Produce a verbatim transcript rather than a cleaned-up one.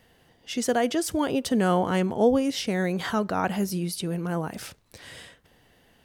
She said, I just want you to know I am always sharing how God has used you in my life.